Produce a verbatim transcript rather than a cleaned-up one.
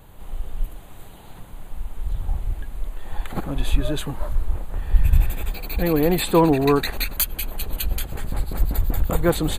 I'll just use this one. Anyway, any stone will work. I've got some